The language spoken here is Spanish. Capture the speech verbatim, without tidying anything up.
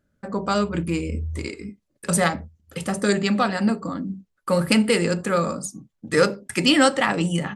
copado porque te, o sea, estás todo el tiempo hablando con, con gente de otros, de, ot- que tienen otra vida,